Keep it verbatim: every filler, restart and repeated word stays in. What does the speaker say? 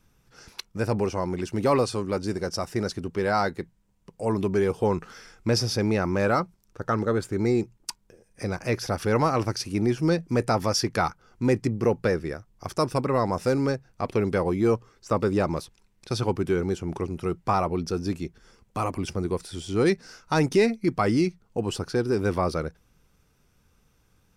Δεν θα μπορούσαμε να μιλήσουμε για όλα τα σαυλατζίδικα της Αθήνας και του Πειραιά και όλων των περιοχών μέσα σε μία μέρα. Θα κάνουμε κάποια στιγμή ένα έξτρα αφιέρωμα, αλλά θα ξεκινήσουμε με τα βασικά, με την προπαίδεια. Αυτά που θα πρέπει να μαθαίνουμε από τον νηπιαγωγείο στα παιδιά μας. Σας έχω πει ότι ο Ερμής ο μικρός μου τρώει πάρα πολύ τζατζίκι, πάρα πολύ σημαντικό αυτή στη ζωή, αν και οι παλιοί, όπως θα ξέρετε, δεν βάζανε.